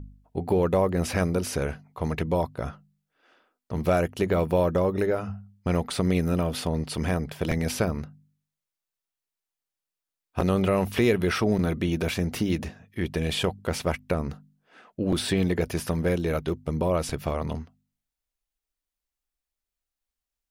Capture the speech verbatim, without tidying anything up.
och gårdagens händelser kommer tillbaka. De verkliga och vardagliga, men också minnen av sånt som hänt för länge sedan. Han undrar om fler visioner bidar sin tid ut i den tjocka svärtan, osynliga tills de väljer att uppenbara sig för honom.